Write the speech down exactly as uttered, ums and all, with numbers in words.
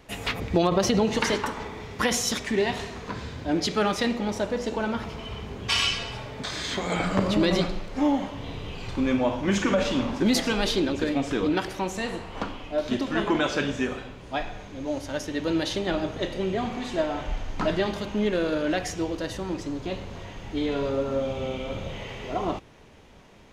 Bon, on va passer donc sur cette presse circulaire, un petit peu à l'ancienne. Comment ça s'appelle? C'est quoi la marque? Tu m'as dit. Oh, trou de mémoire. Muscle Machine. Muscle Machine, donc euh, français, ouais. Une marque française. Euh, qui est plus commercialisée. Ouais. ouais, mais bon, ça reste des bonnes machines. Elle tourne bien en plus. Elle a, elle a bien entretenu l'axe de rotation, donc c'est nickel. Et euh, voilà, on va